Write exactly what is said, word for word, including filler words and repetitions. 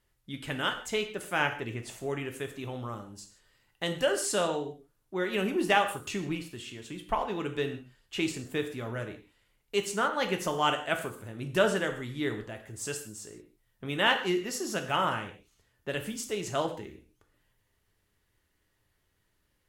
You cannot take the fact that he hits forty to fifty home runs and does so where, you know, he was out for two weeks this year, so he probably would have been chasing fifty already. It's not like it's a lot of effort for him. He does it every year with that consistency. I mean, that is, this is a guy that if he stays healthy,